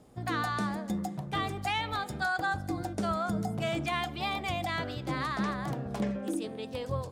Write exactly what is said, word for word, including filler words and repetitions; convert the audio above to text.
Cantemos todos juntos que ya viene Navidad y siempre llegó.